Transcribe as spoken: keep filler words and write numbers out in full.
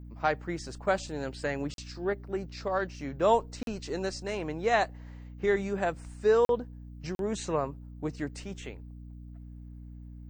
The high priest is questioning them, saying, we strictly charge you, don't teach in this name. And yet, here you have filled Jerusalem with your teaching.